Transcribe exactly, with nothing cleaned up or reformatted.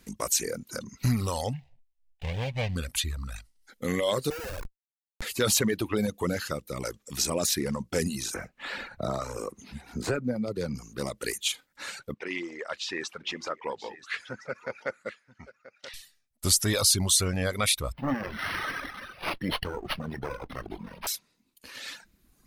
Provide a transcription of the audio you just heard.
pacientem. No, to je velmi nepříjemné. No, to je. Chtěl jsem mi tu kliniku nechat, ale vzala si jenom peníze. A ze dne na den byla pryč. Prý, ať si strčím za klobouk. To jste ji asi musel nějak naštvat. Hmm. Spíš toho už na ní bylo opravdu moc.